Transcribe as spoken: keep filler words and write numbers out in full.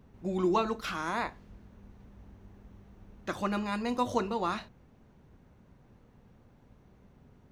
กูรู้ว่าลูกค้าแต่คนทำงานแม่งก็คนปะวะ